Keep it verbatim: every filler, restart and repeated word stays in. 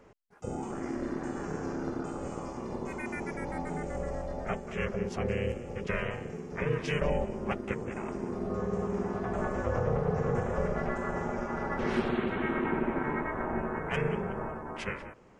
각지 공산이 이제 을지로 맡깁니다. N 칠